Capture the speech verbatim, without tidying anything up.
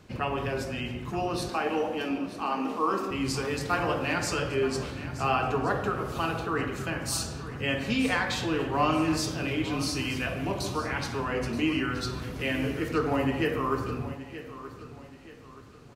Probably has the coolest title in on Earth. He's, uh, his title at NASA is uh, Director of Planetary Defense. And he actually runs an agency that looks for asteroids and meteors, and if they're going to hit Earth and